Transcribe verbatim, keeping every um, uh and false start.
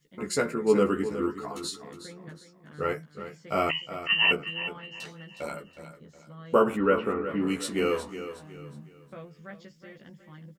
et cetera, will never get to the root cause, right? Uh, uh, uh, uh, barbecue restaurant a few weeks ago. Both registered and find